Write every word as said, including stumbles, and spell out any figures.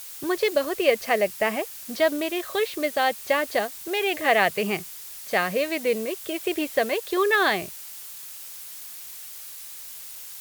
मुझे बहुत ही अच्छा लगता है जब मेरे खुशमिजाज चाचा मेरे घर आते हैं, चाहे वे दिन में किसी भी समय क्यों न आएं।